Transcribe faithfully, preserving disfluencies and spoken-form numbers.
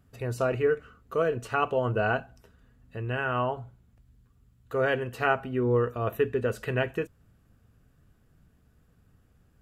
left-hand side here, go ahead and tap on that. And now go ahead and tap your uh, Fitbit that's connected.